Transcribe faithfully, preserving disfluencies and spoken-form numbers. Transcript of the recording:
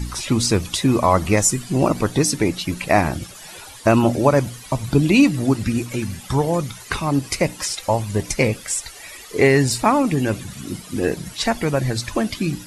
exclusive to our guests. If you want to participate, you can. Um, what I, I believe would be a broad context of the text is found in a, a chapter that has twenty